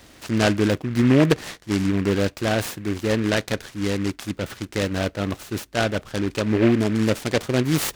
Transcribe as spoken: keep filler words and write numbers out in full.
Finale de la Coupe du Monde, les Lions de l'Atlas deviennent la quatrième équipe africaine à atteindre ce stade après le Cameroun en mille neuf cent quatre-vingt-dix,